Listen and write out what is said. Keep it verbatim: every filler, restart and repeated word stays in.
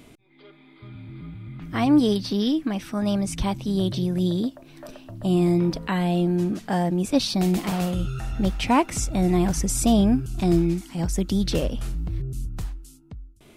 I'm Yeji. My full name is Kathy Yeji Lee, and I'm a musician. I make tracks, and I also sing, and I also D J.